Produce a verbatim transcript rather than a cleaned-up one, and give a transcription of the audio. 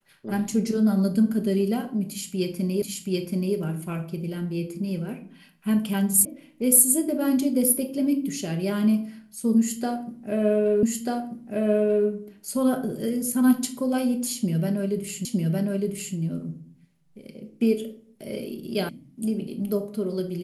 Hı. Hem çocuğun anladığım kadarıyla müthiş bir yeteneği, müthiş bir yeteneği var, fark edilen bir yeteneği var. Hem kendisi ve size de bence desteklemek düşer. Yani sonuçta e, sonuçta e, sola, e, sanatçı kolay yetişmiyor. Ben öyle düşünmüyor. Ben öyle düşünüyorum. E, bir e, yani ne bileyim doktor olabilir.